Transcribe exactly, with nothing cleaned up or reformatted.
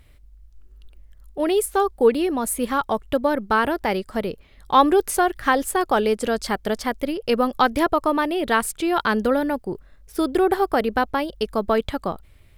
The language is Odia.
ଉଣେଇଶଶହ କୋଡ଼ିଏ ମସିହା ଅକ୍ଟୋବର ବାର ତାରିଖରେ ଅମୃତସର ଖାଲସା କଲେଜର ଛାତ୍ରଛାତ୍ରୀ ଏବଂ ଅଧ୍ୟାପକମାନେ ରାଷ୍ଟ୍ରୀୟ ଆନ୍ଦୋଳନକୁ ସୁଦୃଢ଼ କରିବା ପାଇଁ ଏକ ବୈଠକ